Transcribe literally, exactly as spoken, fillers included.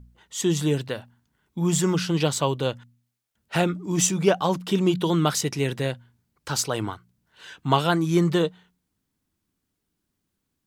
сөзлерді, өзім үшін жасауды, һәм өсуге алып келмейтұғын мақсетлерді таслайман. Маған енді